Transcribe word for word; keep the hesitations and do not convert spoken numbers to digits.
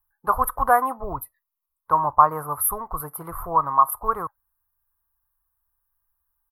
Да хоть куда-нибудь. Тома полезла в сумку за телефоном, а вскоре